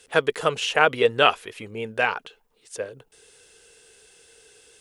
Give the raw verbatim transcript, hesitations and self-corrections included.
have become shabby enough, if you mean that, he said.